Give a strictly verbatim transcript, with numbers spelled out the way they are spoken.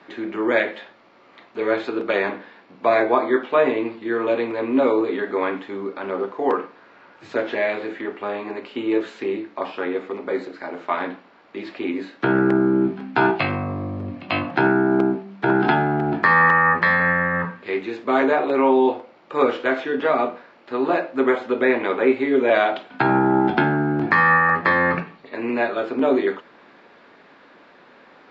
to direct the rest of the band. By what you're playing, you're letting them know that you're going to another chord. Such as if you're playing in the key of C, I'll show you from the basics how to find these keys. Okay, just by that little push, that's your job, to let the rest of the band know. They hear that, and that lets them know that you're